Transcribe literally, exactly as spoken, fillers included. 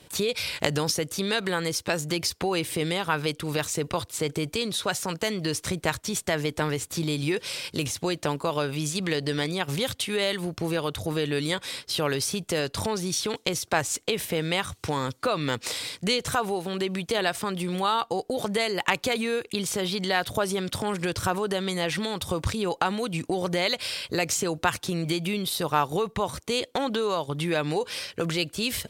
Dans cet immeuble, un espace d'expo éphémère avait ouvert ses portes cet été. Une soixantaine de street artistes avaient investi les lieux. L'expo est encore visible de manière virtuelle. Vous pouvez retrouver le lien sur le site transition espace éphémère point com. Des travaux vont débuter à la fin du mois au Hourdel à Cailleux. Il s'agit de la troisième tranche de travaux d'aménagement entrepris au hameau du Hourdel. L'accès au parking des Dunes sera reporté en dehors du hameau. L'objectif,